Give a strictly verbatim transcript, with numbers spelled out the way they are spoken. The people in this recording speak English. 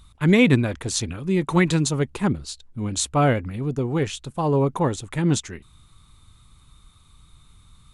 I made in that casino the acquaintance of a chemist who inspired me with the wish to follow a course of chemistry.